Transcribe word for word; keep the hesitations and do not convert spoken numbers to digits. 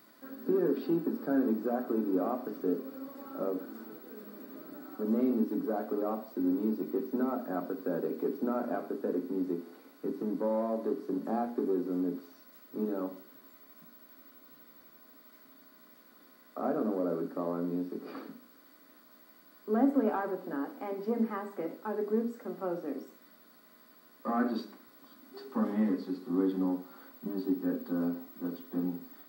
Theater of Sheep is kind of exactly the opposite of, the name is exactly opposite of the music. It's not apathetic. It's not apathetic music. It's involved. It's an activism. It's, you know, I don't know what I would call our music. Leslie Arbuthnot and Jim Haskett are the group's composers. I just, for me, it's just original music that uh, that's been